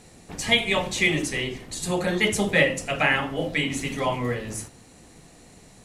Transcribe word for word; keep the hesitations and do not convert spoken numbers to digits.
take the opportunity to talk a little bit about what B B C Drama is.